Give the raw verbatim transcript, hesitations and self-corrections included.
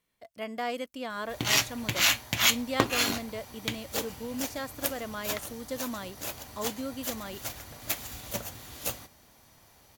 രണ്ടായിരത്തിആറ് വർഷം മുതൽ India government ഇതിനെ ഒരു ഭൂമിശാസ്ത്രപരമായ സൂചകമായി ഔദ്യോഗികമായി